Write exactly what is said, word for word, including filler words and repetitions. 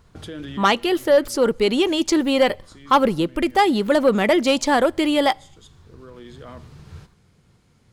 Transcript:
Michael Phelps ஒரு பெரிய நீச்சல் வீரர். அவர் எப்படித்தான் இவ்வளவு மெடல் ஜெயிச்சாரோ தெரியல.